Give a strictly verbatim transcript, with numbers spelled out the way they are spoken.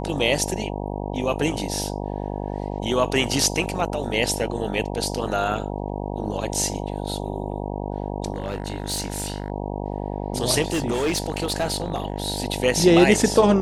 o mestre e o aprendiz. E o aprendiz tem que matar o mestre em algum momento para se tornar o Lord Sidious, o, o Lord o Sith. São Lord sempre Sith. Dois porque os caras são maus. Se tivesse e mais... ele se torna